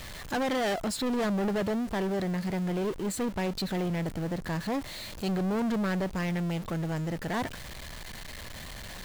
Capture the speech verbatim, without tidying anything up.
அவர் Australia முழுவதும் பல்வேறு நகரங்களில் இசை பயிற்சிகளை நடத்துவதற்காக இங்கு மூன்று மாத பயணம் மேற்கொண்டு வந்திருக்கிறார்.